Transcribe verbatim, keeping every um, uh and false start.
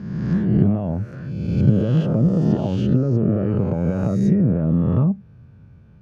Genau. Dann kann das die Aussteller so über ihre Bauwerke erzählen werden, oder?